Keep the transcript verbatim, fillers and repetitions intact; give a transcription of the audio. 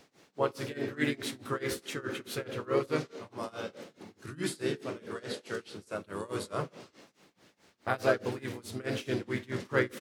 Once again, greetings from Grace Church of Santa Rosa. Nochmal Grüße von der Grace Church in Santa Rosa. As I believe was mentioned, we do pray for